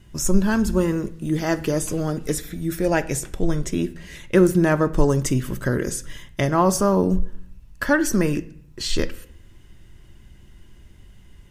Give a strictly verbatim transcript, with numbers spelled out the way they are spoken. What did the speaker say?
Sometimes when you have guests on, it's, you feel like it's pulling teeth. It was never pulling teeth with Curtis. And also, Curtis made shit